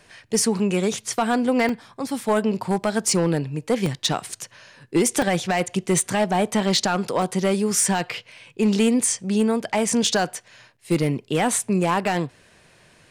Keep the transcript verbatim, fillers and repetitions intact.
besuchen Gerichtsverhandlungen und verfolgen Kooperationen mit der Wirtschaft. Österreichweit gibt es drei weitere Standorte der JUSHAG in Linz, Wien und Eisenstadt. Für den ersten Jahrgang